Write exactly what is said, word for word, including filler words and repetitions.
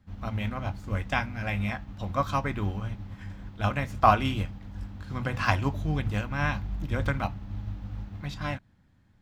มาเมนว่าแบบสวยจังอะไรเงี้ยผมก็เข้าไปดูแล้วในสตอรี่คือมันไปถ่ายรูปคู่กันเยอะมากเยอะจนแบบไม่ใช่